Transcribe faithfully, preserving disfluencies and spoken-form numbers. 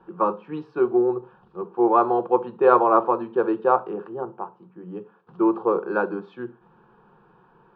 vingt-huit secondes. Donc il faut vraiment en profiter avant la fin du K V K et rien de particulier d'autre là-dessus.